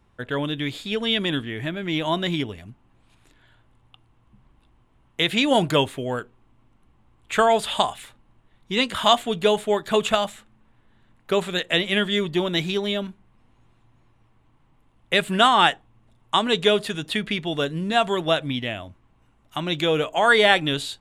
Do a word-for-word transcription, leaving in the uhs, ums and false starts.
I want to do a helium interview, him and me on the helium. If he won't go for it, Charles Huff. You think Huff would go for it, Coach Huff? Go for the, an interview doing the helium? If not, I'm going to go to the two people that never let me down. I'm going to go to Ari Agnes